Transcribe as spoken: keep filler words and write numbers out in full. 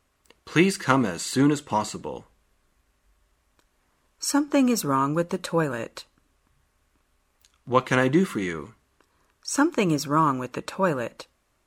Please come as soon as possible. Something is wrong with the toilet. What can I do for you? Something is wrong with the toilet.